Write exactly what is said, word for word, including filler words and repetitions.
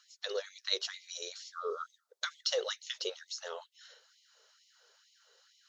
He's been living with H I V for over ten, like fifteen years now.